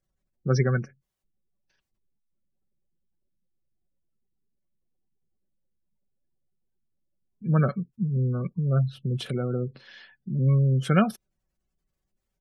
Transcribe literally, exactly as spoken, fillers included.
básicamente. Bueno, no, no es mucho, la verdad. Mm, suena